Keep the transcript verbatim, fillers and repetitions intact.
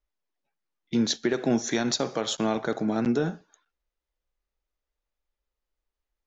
Inspira confiança al personal que comanda?